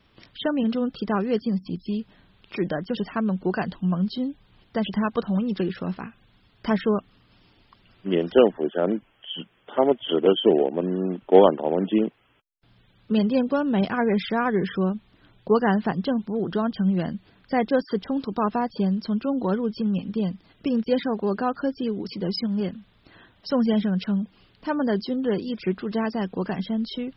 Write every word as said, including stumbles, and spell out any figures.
声明中提到越境袭击，指的就是他们果敢同盟军，但是他不同意这一说法。他说，缅政府想指他们指的是我们果敢同盟军。缅甸官媒二月十二日说，果敢反政府武装成员在这次冲突爆发前从中国入境缅甸，并接受过高科技武器的训练。宋先生称，他们的军队一直驻扎在果敢山区，